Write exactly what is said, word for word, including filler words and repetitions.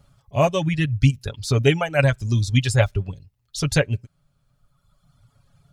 although we did beat them. So they might not have to lose. We just have to win. So technically.